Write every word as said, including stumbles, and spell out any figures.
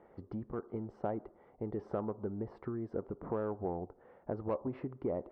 deeper insight into some of the mysteries of the prayer world as what we should get